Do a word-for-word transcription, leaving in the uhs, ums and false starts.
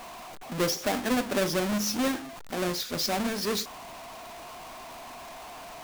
Destaca la presència a les façanes est